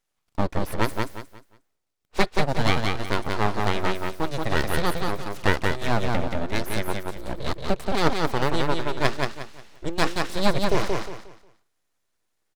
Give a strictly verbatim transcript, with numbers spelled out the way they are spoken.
お送りします。はい、ということで、皆さんおはようございます。本日がしがつのふつか金曜日ということで、週末金曜日。やっと金曜日のこの日本が、みんな金曜日だ。